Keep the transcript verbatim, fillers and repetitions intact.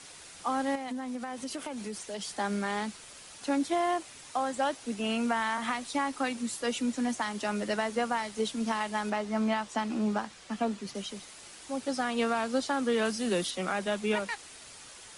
آره زنگ ورزش رو خیلی دوست داشتم من، چون که آزاد بودیم و هر کی هر کاری دوست داشت میتونست انجام بده. بعضیا ورزش میکردن، بعضیا میرفتن اونور. من خیلی دوست داشتم. ما که زنگ ورزش هم ریاضی داشتیم، ادبیات.